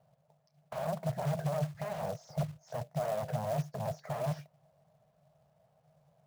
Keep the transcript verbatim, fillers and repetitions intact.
I prefer to wear flowers, said the alchemist in a strange